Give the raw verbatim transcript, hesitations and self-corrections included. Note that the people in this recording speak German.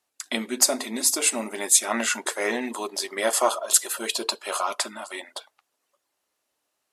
In byzantinischen und venezianischen Quellen wurde sie mehrfach als gefürchtete Piratin erwähnt.